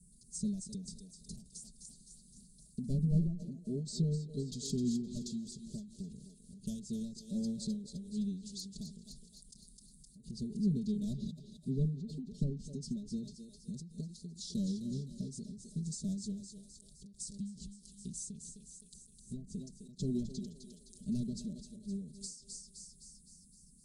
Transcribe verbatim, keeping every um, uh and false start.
selected text. And by the way, I'm also going to show you how to use the prompt builder. Okay, so that's also a really interesting topic. Okay, so what we're going to do now, we want to just replace this method as a function show, and we're going to place it in synthesizer.speak async. That's it, that's all we have to do. And now guess what? It works.